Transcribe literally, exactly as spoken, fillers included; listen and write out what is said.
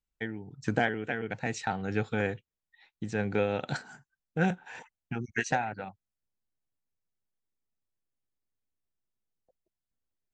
代入就代入代入感太强了，就会一整个就会被吓着。